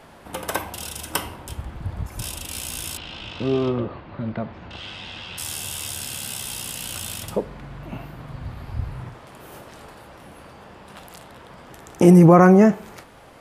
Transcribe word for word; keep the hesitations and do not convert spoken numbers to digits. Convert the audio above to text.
Uh, mantap. Hop. Ini barangnya.